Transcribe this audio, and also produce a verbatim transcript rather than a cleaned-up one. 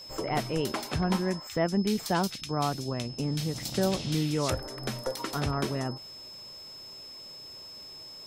at eight seventy South Broadway in Hicksville, New York, on our web.